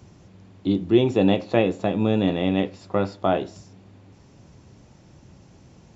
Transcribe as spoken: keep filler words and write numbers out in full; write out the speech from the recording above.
it brings an extra excitement and an extra spice